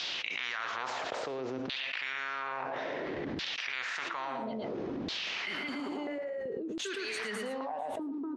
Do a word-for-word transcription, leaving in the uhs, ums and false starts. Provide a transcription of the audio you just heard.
E às vezes pessoas até que, que ficam... Os turistas, eu acho um